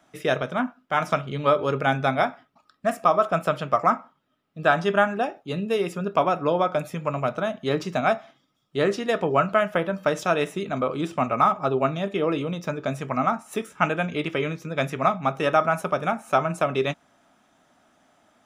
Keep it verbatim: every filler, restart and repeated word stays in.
யார் பார்த்தீங்கன்னா Panasonic இவங்க ஒரு பிராண்ட் தாங்க. நெக்ஸ்ட் பவர் கன்சம்ஷன் பார்க்கலாம். இந்த அஞ்சு பிராண்டில் எந்த ஏசி வந்து பவர் லோவாக கன்சியூம் பண்ண பார்த்தீங்கன்னா எல்ஜி தாங்க. எல்ஜியில் இப்போ one point five ton five star AC நம்ம யூஸ் பண்ணுறோன்னா அது ஒன் இயர்க்கு எவ்வளோ யூனிட்ஸ் வந்து கன்சியூம் பண்ணோம்னா six hundred and eighty five units வந்து கன்சியூம் பண்ணோம். மற்ற எல்லா பிராண்ட்ஸும் பார்த்தீங்கன்னா செவன் செவன்ட்டி ரேஞ்ச்